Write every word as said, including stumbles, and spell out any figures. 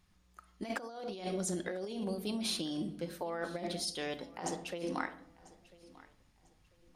Nickelodeon was an early movie machine before it registered as a trademark.